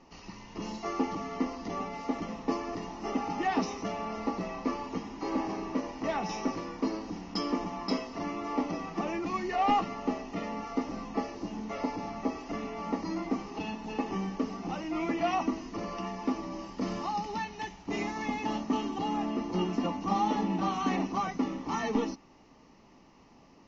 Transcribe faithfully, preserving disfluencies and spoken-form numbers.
Yes. Yes. Hallelujah. Hallelujah. Oh, when the Spirit of the Lord moves upon my heart, I will